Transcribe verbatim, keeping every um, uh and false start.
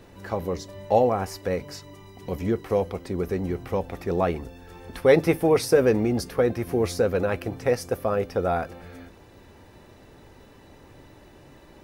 covers all aspects of your property within your property line. twenty-four seven means twenty-four seven. I can testify to that.